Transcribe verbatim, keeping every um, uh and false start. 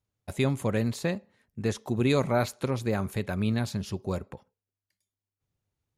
La investigación forense descubrió rastros de anfetaminas en su cuerpo.